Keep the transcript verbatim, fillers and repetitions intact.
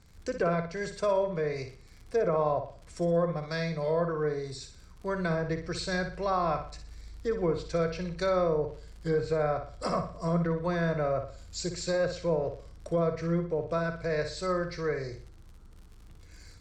The doctors told me that all four of my main arteries were ninety percent blocked. It was touch and go as I uh, underwent a successful quadruple bypass surgery.